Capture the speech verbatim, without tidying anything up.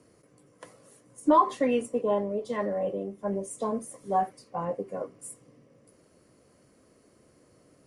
Small trees began regenerating from the stumps left by the goats.